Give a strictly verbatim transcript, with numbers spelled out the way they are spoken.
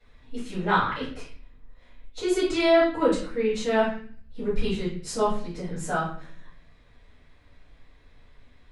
"If you like. She's a dear, good creature," he repeated softly to himself.